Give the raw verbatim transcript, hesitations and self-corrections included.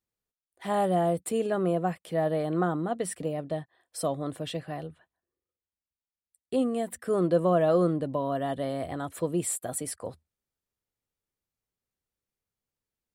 Här är till och med vackrare än mamma beskrev det, sa hon för sig själv. Inget kunde vara underbarare än att få vistas i Skott.